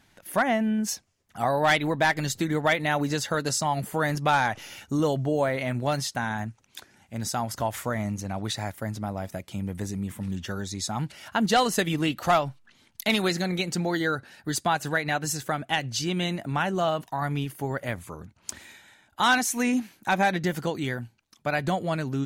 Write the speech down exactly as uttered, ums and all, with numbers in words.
The Friends. All righty, we're back in the studio right now. We just heard the song Friends by Lil Boy and Weinstein. And the song was called Friends. And I wish I had friends in my life that came to visit me from New Jersey. So I'm, I'm jealous of you, Lee Crow. Anyways, going to get into more of your responses right now. This is from at Jimin, My Love Army Forever. Honestly, I've had a difficult year, but I don't want to lose